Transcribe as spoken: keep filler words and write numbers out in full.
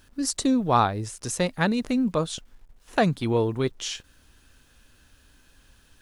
was too wise to say anything but, "Thank you, old witch."